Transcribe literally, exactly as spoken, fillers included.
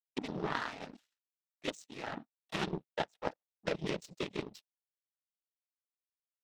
live this year, and that's what we're here to dig into.